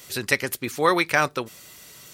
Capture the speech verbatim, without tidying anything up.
and tickets before we count the